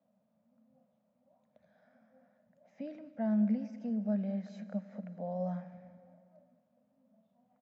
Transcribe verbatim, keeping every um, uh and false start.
фильм про английских болельщиков футбола